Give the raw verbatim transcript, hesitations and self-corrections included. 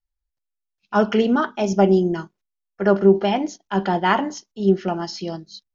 El clima és benigne, però propens a cadarns i inflamacions.